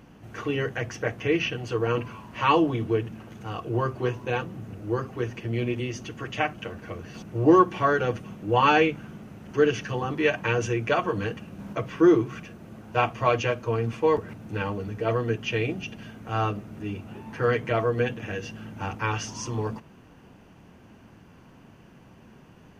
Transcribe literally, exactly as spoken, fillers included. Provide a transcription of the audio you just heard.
clear expectations around how we would uh, work with them, work with communities to protect our coast. We're part of why British Columbia as a government approved that project going forward. Now, when the government changed, um, the current government has uh, asked some more